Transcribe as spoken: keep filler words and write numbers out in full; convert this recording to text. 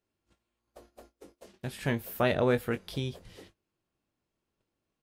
I have to try and fight our way for a key.